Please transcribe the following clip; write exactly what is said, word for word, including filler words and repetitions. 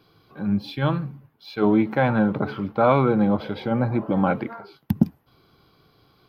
La tensión se ubica en el resultado de negociaciones diplomáticas.